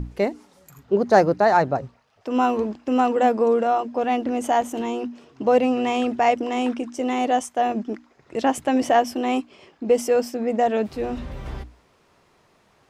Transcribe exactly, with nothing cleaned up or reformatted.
के गुचाई गुचाई आइबाई तुमा तुमागुड़ा गौड़ करेंट में आसु नहीं बोरिंग नहीं पाइप नहीं किसी नहीं रास्ता रास्ता में आसु नहीं बेसी असुविधा रोचु।